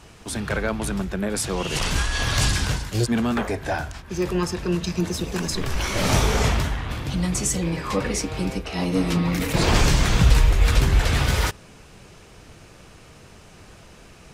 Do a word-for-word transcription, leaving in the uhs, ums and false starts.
Nos encargamos de mantener ese orden. Es mi hermana, ¿qué tal? Y sé cómo hacer que mucha gente suelte la suya. Y Nancy es el mejor recipiente que hay de demonios.